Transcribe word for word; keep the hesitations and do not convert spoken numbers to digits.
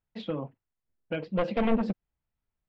eso. Básicamente se